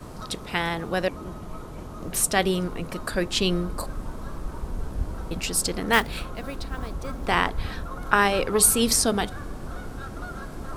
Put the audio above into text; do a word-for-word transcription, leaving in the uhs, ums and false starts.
Japan, whether studying like a coaching, interested in that. Every time I did that, I received so much